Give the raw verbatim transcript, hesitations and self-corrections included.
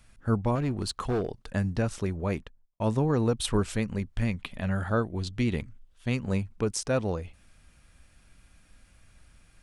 Her body was cold and deathly white, although her lips were faintly pink and her heart was beating, faintly but steadily.